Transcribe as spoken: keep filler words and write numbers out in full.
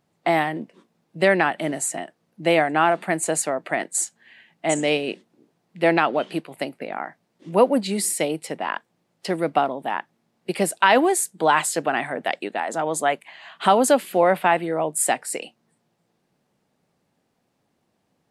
and they're not innocent. They are not a princess or a prince, and they, they're not what people think they are. What would you say to that, to rebuttal that? Because I was blasted when I heard that, you guys. I was like, how is a four or five-year-old sexy?